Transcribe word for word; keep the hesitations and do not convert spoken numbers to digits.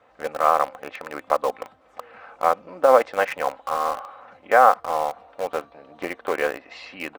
WinRAR или чем-нибудь подобным. А, ну, давайте начнем. А, я а, вот директория си